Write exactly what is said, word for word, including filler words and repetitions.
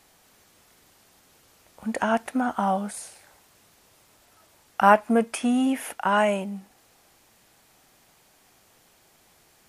Und atme aus. Atme tief ein